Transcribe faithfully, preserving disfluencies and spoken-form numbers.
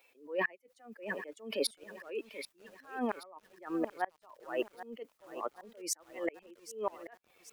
會喺即將舉行嘅中期選舉，以卡瓦諾嘅任命咧作為攻擊共和黨對手嘅利器之外咧，